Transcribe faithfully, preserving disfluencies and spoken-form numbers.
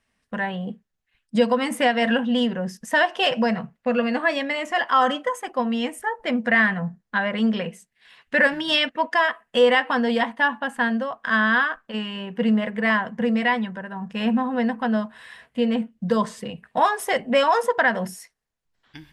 por ahí. Yo comencé a ver los libros. ¿Sabes qué? Bueno, por lo menos allá en Venezuela, ahorita se comienza temprano a ver inglés, pero en mi época era cuando ya estabas pasando a eh, primer grado, primer año, perdón, que es más o menos cuando tienes doce, once, de once para doce.